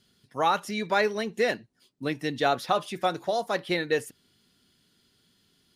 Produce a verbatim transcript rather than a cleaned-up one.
Brought to you by LinkedIn. LinkedIn Jobs helps you find the qualified candidates